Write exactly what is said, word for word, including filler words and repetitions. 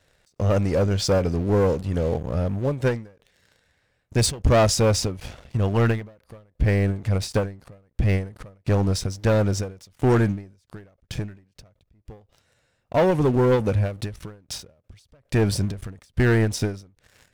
on the other side of the world. You know, um, one thing that this whole process of, you know, learning about chronic pain and kind of studying chronic pain and chronic illness has done is that it's afforded me this great opportunity to talk to people all over the world that have different uh, perspectives and different experiences, and